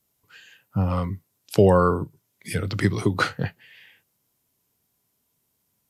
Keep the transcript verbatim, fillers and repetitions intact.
um, for, you know, the people who